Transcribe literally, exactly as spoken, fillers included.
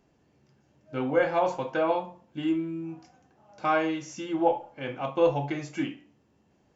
The Warehouse Hotel Lim Tai See Walk and Upper Hokkien Street